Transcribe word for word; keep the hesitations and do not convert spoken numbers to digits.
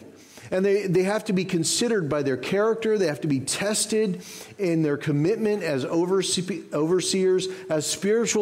And they, they have to be considered by their character. They have to be tested in their commitment as overse- overseers, as spiritual